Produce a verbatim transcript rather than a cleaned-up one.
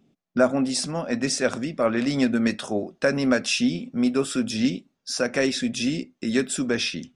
L'arrondissement est desservi par les lignes de métro Tanimachi, Midosuji, Sakaisuji et Yotsubashi.